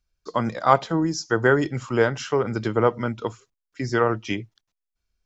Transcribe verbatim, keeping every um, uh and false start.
on arteries were very influential in the development of physiology.